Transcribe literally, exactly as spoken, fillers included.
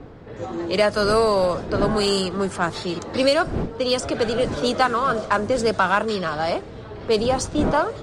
Era todo, todo muy, muy fácil. Primero tenías que pedir cita, ¿no? Antes de pagar ni nada, ¿eh? Pedías cita